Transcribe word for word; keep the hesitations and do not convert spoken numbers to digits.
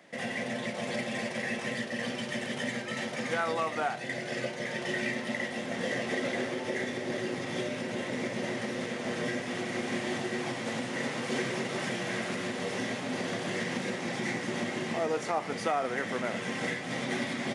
You gotta love that. All right, let's hop inside of here for a minute.